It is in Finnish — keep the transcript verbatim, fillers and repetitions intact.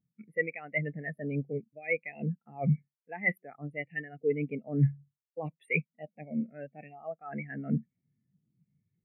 se, mikä on tehnyt hänestä niin kuin vaikean uh, lähestyä, on se, että hänellä kuitenkin on lapsi. Että kun tarina alkaa, niin hän on